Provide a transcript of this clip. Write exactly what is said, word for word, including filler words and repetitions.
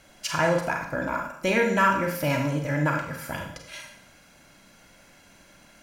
child back or not. They're not your family. They're not your friend.